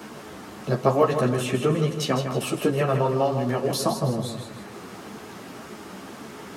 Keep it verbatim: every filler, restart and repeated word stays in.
La parole est à Monsieur Dominique Tian, pour soutenir l'amendement numéro cent onze.